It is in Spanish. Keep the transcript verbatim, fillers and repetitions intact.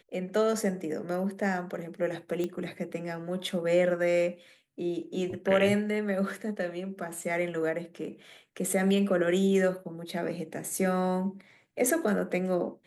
en todo sentido. Me gustan, por ejemplo, las películas que tengan mucho verde y, y por Ok. ende me gusta también pasear en lugares que, que sean bien coloridos, con mucha vegetación. Eso cuando tengo